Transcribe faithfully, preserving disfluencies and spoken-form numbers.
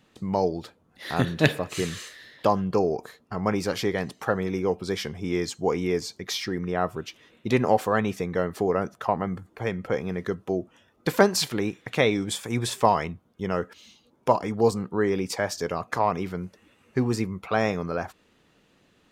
mould and fucking Dundalk. And when he's actually against Premier League opposition, he is what he is, extremely average. He didn't offer anything going forward. I can't remember him putting in a good ball. Defensively, okay, he was he was fine, you know, but he wasn't really tested. I can't even... Who was even playing on the left?